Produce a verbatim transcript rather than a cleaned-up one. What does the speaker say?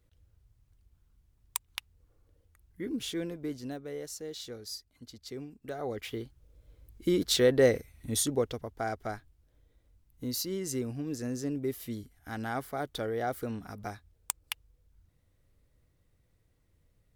Wiemhyɛn no bɛgyina bɛyɛ Celsius nkyekyɛmu du-awɔtwe. Eyi kyerɛ dɛ nsu bɔtɔ papaapa. Nsu yi dze ehum dzenndzen bɛfi anaafa atɔre afam aba.